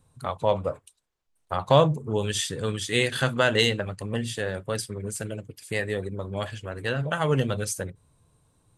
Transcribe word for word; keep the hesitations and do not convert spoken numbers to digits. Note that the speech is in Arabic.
عقاب بقى. عقاب، ومش ومش ايه، خاف بقى لايه لما اكملش كويس في المدرسه اللي انا كنت فيها دي واجيب مجموع وحش بعد كده، راح اقول لي مدرسه تانيه.